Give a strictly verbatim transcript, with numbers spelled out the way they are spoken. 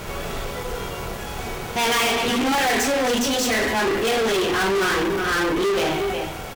And I, you can order a Tivoli t-shirt from Italy online on eBay.